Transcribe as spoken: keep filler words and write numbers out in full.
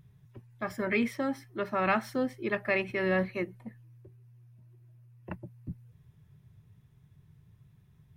Las sonrisas, los abrazos y las caricias de la gente.